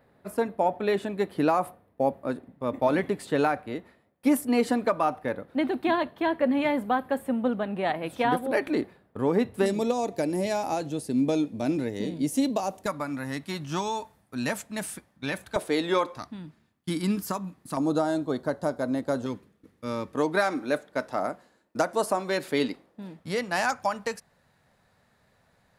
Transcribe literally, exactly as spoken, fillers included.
Percent population के खिलाफ politics चला के किस नेशन का बात कर रहे हो? नहीं तो क्या क्या कन्हैया इस बात का सिंबल बन गया है क्या? डेफिनेटली रोहित वेमुला और कन्हैया आज जो सिंबल बन रहे इसी बात का बन रहे कि जो लेफ्ट ने लेफ्ट का फेलियर था कि इन सब समुदायों को इकट्ठा करने का जो प्रोग्राम लेफ्ट का था, दैट वाज समवेयर फेलिंग। ये नया कॉन्टेक्स्ट